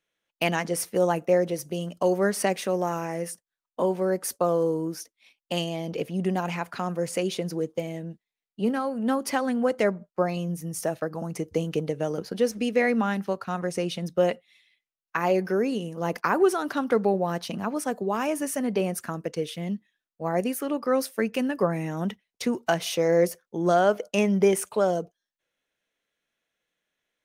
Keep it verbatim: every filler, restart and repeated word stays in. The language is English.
And I just feel like they're just being over-sexualized, overexposed, and if you do not have conversations with them, you know, no telling what their brains and stuff are going to think and develop. So just be very mindful of conversations. But I agree. Like, I was uncomfortable watching. I was like, why is this in a dance competition? Why are these little girls freaking the ground to Usher's Love in This Club?